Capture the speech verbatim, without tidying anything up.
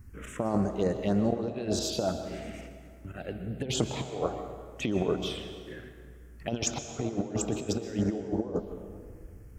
from it. And Lord, it is, uh, uh, there's some power to your words. And there's power to your words because they are your word.